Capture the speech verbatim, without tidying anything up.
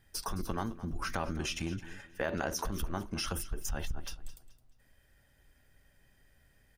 Konsonantenbuchstaben bestehen, werden als Konsonantenschrift bezeichnet.